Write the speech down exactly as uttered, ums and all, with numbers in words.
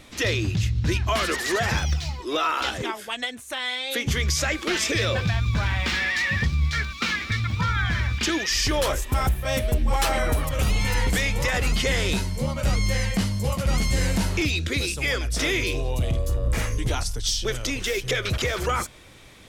Stage, The Art of Rap, live. Featuring Cypress Hill. Too Short. That's my favorite word. Big Daddy Kane. E P M D. You got the with D J Kevin Kev Rock.